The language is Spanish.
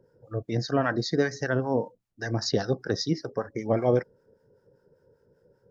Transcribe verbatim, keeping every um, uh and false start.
Lo pienso, lo analizo y debe ser algo demasiado preciso, porque igual va a haber